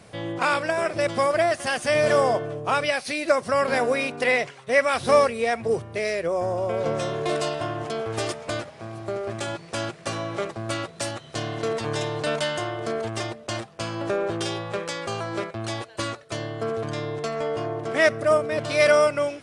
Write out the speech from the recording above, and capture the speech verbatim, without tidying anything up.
Hablar de pobreza cero había sido flor de buitre, evasor y embustero. Me prometieron un